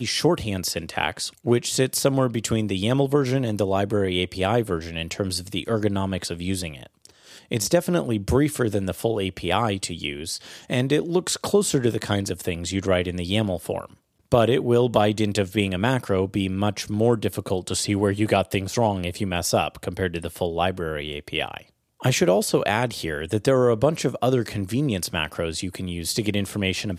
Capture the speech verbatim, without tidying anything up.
shorthand syntax, which sits somewhere between the YAML version and the library A P I version in terms of the ergonomics of using it. It's definitely briefer than the full A P I to use, and it looks closer to the kinds of things you'd write in the YAML form. But it will, by dint of being a macro, be much more difficult to see where you got things wrong if you mess up compared to the full library A P I. I should also add here that there are a bunch of other convenience macros you can use to get information